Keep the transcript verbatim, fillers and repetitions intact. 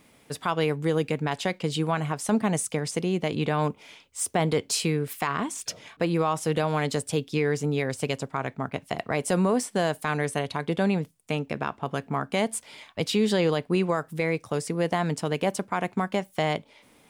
is probably a really good metric because you want to have some kind of scarcity that you don't spend it too fast, but you also don't want to just take years and years to get to product market fit, right? So most of the founders that I talk to don't even think about public markets. It's usually like we work very closely with them until they get to product market fit.